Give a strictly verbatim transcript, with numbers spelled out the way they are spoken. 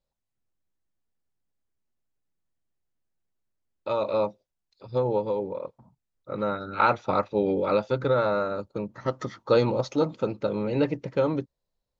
اه اه، هو هو انا عارفه عارفه على فكره. كنت حاطه في القايمه اصلا، فانت بما انك انت كمان